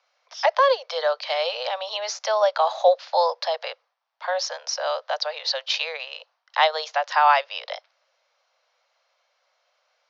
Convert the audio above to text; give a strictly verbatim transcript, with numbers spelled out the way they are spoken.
I thought he did okay. I mean, he was still like a hopeful type of person, so that's why he was so cheery. At least that's how I viewed it.